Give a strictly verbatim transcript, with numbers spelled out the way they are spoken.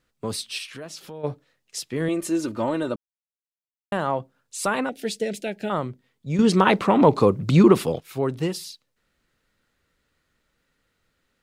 most stressful experiences of going to the now, sign up for stamps dot com. Use my promo code BEAUTIFUL for this